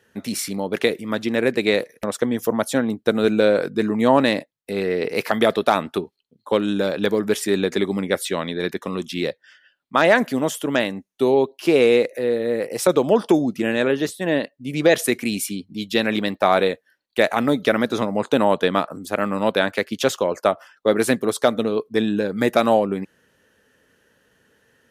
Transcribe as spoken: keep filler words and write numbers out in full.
tantissimo, perché immaginerete che lo scambio di informazioni all'interno del, dell'Unione è, è cambiato tanto con l'evolversi delle telecomunicazioni, delle tecnologie, ma è anche uno strumento che eh, è stato molto utile nella gestione di diverse crisi di igiene alimentare, che a noi chiaramente sono molte note, ma saranno note anche a chi ci ascolta, come per esempio lo scandalo del metanolo in